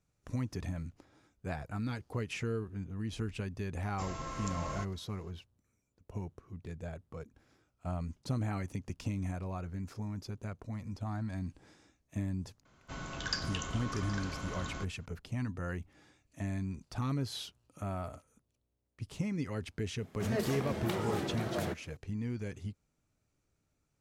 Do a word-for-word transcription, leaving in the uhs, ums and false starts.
pointed him that. I'm not quite sure in the research I did how, you know, I always thought it was the Pope who did that, but um, somehow I think the king had a lot of influence at that point in time, and and he appointed him as the Archbishop of Canterbury. And Thomas uh, became the Archbishop, but he gave up his Lord Chancellorship. He knew that he